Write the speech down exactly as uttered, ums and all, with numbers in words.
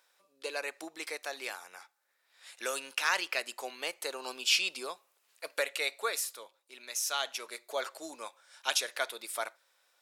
della Repubblica Italiana lo incarica di commettere un omicidio? Perché è questo il messaggio che qualcuno ha cercato di far